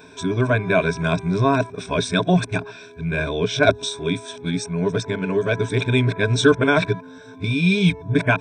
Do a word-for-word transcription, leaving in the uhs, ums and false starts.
Zulvervendel is not in the lot of five simple. Ja, now, shaps, wife, space, norvus, game, and norvus, the fifteen, and serpent, he,